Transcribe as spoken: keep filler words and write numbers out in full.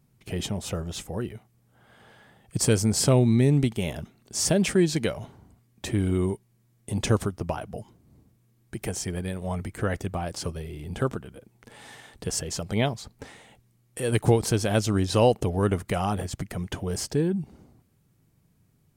educational service for you. It says, and so men began centuries ago to interpret the Bible because, see, they didn't want to be corrected by it, so they interpreted it to say something else. The quote says, as a result, the Word of God has become twisted,